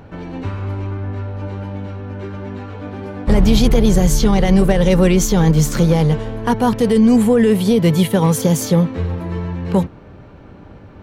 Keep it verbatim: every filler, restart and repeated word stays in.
La digitalisation et la nouvelle révolution industrielle apportent de nouveaux leviers de différenciation. Pour